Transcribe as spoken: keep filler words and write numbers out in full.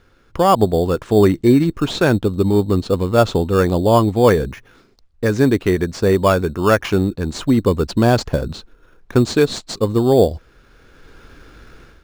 probable that fully eighty percent of the movements of a vessel during a long voyage, as indicated say by the direction and sweep of its mastheads, consists of the roll.